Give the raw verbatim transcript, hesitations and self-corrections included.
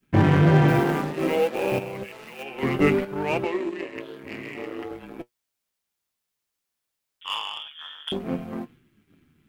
Trouble is here.